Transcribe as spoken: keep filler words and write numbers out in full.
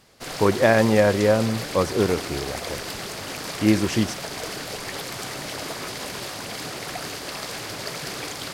hogy elnyerjem az örök életet. Jézus így